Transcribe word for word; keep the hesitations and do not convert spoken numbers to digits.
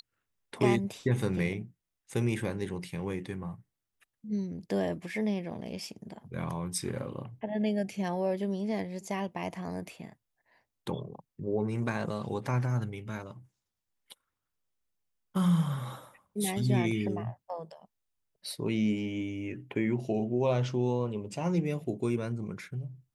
推甘淀粉酶甜，分泌出来的那种甜味，对吗？嗯，对，不是那种类型的，了解了，它的那个甜味儿就明显是加了白糖的甜。懂了，我明白了，我大大的明白了啊。所蛮喜欢吃以，馒头的。所以对于火锅来说，你们家那边火锅一般怎么吃呢？